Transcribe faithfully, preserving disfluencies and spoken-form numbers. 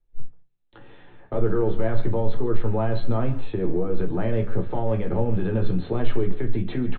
Other girls basketball scores from last night. It was Atlantic falling at home to Denison Schleswig fifty-two